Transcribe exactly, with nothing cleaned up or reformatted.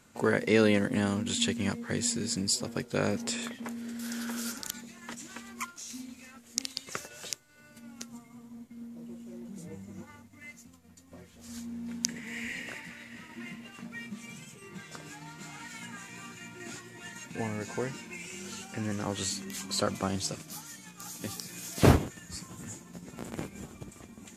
We're at Alien right now, just checking out prices and stuff like that. Want to record? And then I'll just start buying stuff. Okay.